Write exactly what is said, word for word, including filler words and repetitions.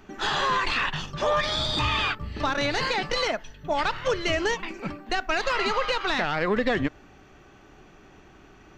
പറയണ കേട്ടില്ലേ? പൊടപ്പുല്ലേന്ന്. എപ്പോഴാ തുടങ്ങിയ കുട്ടിയപ്പളെ? ചായ കൂടി കഴിഞ്ഞു.